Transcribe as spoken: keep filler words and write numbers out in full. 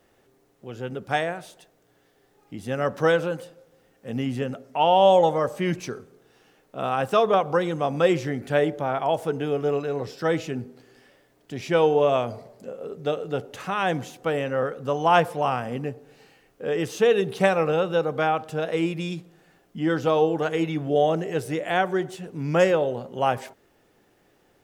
Was in the past, He's in our present, and He's in all of our future. Uh, I thought about bringing my measuring tape. I often do a little illustration to show uh, the, the time span or the lifeline. Uh, it's said in Canada that about uh, eighty years old, eighty-one, is the average male lifespan.